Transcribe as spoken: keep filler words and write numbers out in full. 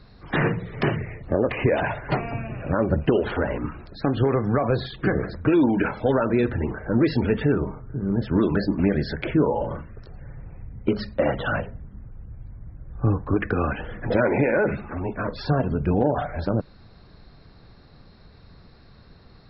Now, look here. Around the door frame. Some sort of rubber strip. It's glued all round the opening, and recently, too. This room isn't merely secure. It's airtight. Oh, good God. And down here, on the outside of the door, there's another...